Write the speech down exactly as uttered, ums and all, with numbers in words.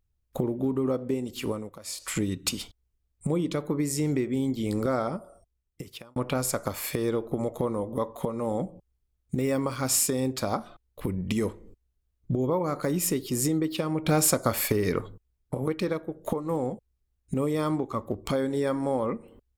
ku luguudo lwa Ben Kiwanuka Street. Muyita ku bizimbe bingi nga ekya Mutaasa Kafeero ku mukono ogwa kkono ne Yamaha Center ku ddyo. Bw'oba waakayisa ekizimbe kya Mutaasa Kafeero owetera ku kkono n'oyambuka ku Pioneer Mall